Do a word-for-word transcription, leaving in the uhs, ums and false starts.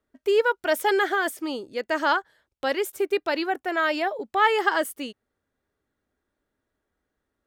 अतीव प्रसन्नः अस्मि यतः परिस्थितिपरिवर्तनाय उपायः अस्ति।